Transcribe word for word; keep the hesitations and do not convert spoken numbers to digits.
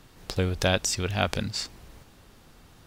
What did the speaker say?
play with that, see what happens.